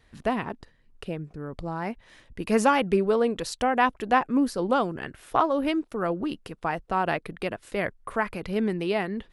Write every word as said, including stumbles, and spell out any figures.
"That," came the reply, "because I'd be willing to start after that moose alone and follow him for a week if I thought I could get a fair crack at him in the end."